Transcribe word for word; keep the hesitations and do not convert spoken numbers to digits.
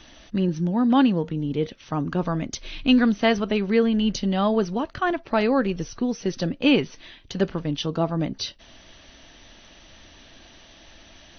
means more money will be needed from government. Ingram says what they really need to know is what kind of priority the school system is to the provincial government.